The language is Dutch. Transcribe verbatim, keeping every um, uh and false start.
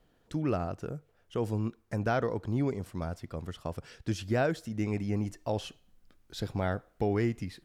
toelaten. Zoveel, en daardoor ook nieuwe informatie kan verschaffen. Dus juist die dingen die je niet als, zeg maar, poëtisch